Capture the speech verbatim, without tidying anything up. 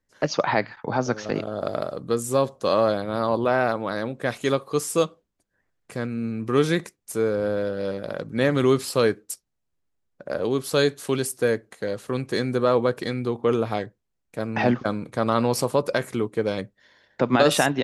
أسوأ حاجة وحظك سيء. آه بالظبط. اه يعني انا والله يعني ممكن احكي لك قصة. كان بروجكت آه بنعمل ويب سايت. آه ويب سايت فول ستاك، آه فرونت اند بقى وباك اند وكل حاجة. كان حلو. كان كان عن وصفات اكل وكده يعني. طب معلش، بس عندي